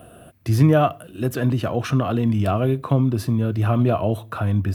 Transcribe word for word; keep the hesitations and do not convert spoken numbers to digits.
Die sind ja letztendlich auch schon alle in die Jahre gekommen. Das sind ja die haben ja auch kein